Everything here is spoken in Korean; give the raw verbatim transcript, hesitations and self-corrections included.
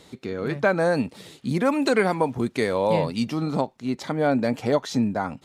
볼게요. 네. 일단은 이름들을 한번 볼게요. 예. 이준석이 참여한다는 개혁신당.